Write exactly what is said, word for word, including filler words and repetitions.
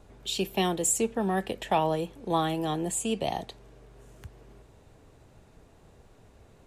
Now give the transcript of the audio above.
she found a supermarket trolley lying on the seabed.